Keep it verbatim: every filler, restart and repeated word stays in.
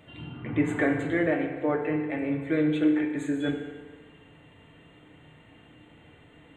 It is considered an important and influential criticism